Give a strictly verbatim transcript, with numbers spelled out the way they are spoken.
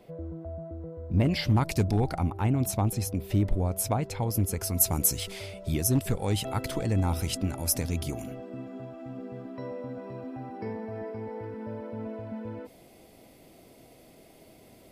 Mensch Magdeburg am einundzwanzigsten Februar zweitausendsechsundzwanzig. Hier sind für euch aktuelle Nachrichten aus der Region.